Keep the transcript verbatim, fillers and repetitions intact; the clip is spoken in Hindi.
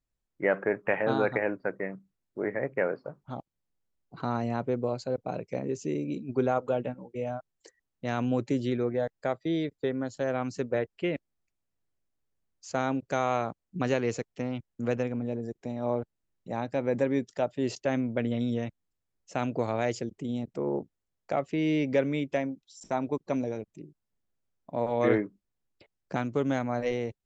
या फिर टहल हाँ हाँ टहल सके, कोई है क्या वैसा? हाँ। हाँ यहाँ पे बहुत सारे पार्क हैं, जैसे कि गुलाब गार्डन हो गया, यहाँ मोती झील हो गया, काफी फेमस है। आराम से बैठ के शाम का मजा ले सकते हैं, वेदर का मजा ले सकते हैं। और यहाँ का वेदर भी काफी इस टाइम बढ़िया ही है। शाम को हवाएं चलती हैं तो काफी गर्मी टाइम शाम को कम लगा करती है। और कि कानपुर में हमारे